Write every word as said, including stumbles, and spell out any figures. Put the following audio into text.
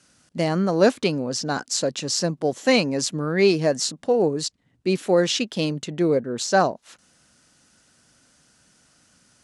Then the lifting was not such a simple thing as Marie had supposed before she came to do it herself.